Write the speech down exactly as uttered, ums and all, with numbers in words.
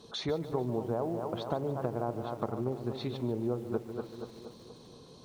Les seccions del museu estan integrades per més de sis milions de persones.